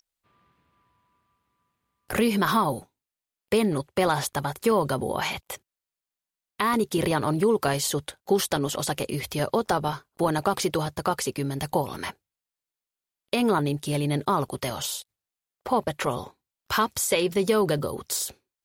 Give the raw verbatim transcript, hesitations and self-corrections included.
Ryhmä Hau. Pennut pelastavat joogavuohet. Äänikirjan on julkaissut kustannusosakeyhtiö Otava vuonna kaksituhattakaksikymmentäkolme. Englanninkielinen alkuteos. Paw Patrol. Pup Save the Yoga Goats.